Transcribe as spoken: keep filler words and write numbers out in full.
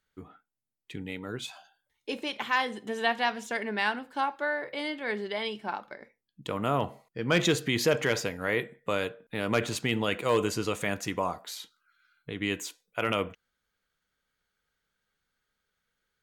to namers. If it has, does it have to have a certain amount of copper in it, or is it any copper? Don't know. It might just be set dressing, right? But you know, it might just mean like, oh, this is a fancy box. Maybe it's, I don't know.